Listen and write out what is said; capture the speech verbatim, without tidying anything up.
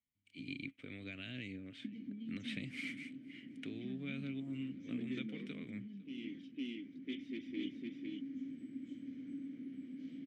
y podemos ganar y no sé. No sé. ¿Tú juegas algún, algún deporte o algo? Sí, sí, sí, sí, sí, sí, sí.